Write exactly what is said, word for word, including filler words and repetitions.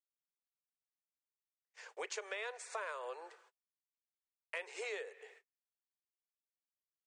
which a man found and hid.